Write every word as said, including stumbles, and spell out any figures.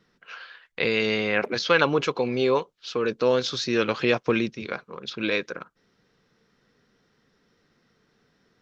Eh, resuena mucho conmigo, sobre todo en sus ideologías políticas, ¿no? En su letra.